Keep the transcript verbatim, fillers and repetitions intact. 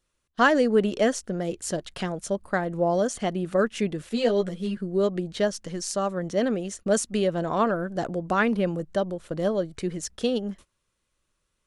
"Highly would he estimate such counsel," cried Wallace, "had he virtue to feel that he who will be just to his sovereign's enemies must be of an honor that will bind him with double fidelity to his king."